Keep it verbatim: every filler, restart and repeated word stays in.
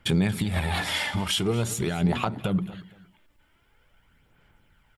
عشان هي فيها برشلونة س- يعني حتى ب-